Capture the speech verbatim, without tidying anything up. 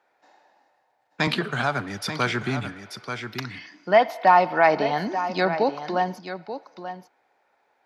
Thank you for having me. It's a pleasure being here. It's a pleasure being here. Let's dive right in. Your book blends. Your book blends.